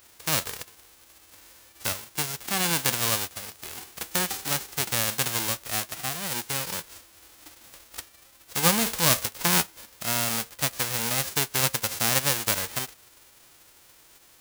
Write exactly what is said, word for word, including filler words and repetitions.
television. So, this is kind of a bit of a level playing field. But first, let's take a bit of a look at the HANA and see how it works. So when we pull out the top, um, it protects everything nicely. If you look at the side of it, we've got our temp